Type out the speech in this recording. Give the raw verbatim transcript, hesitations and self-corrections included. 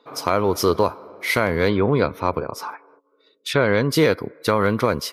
财路自断，善人永远发不了财。劝人戒赌，教人赚钱，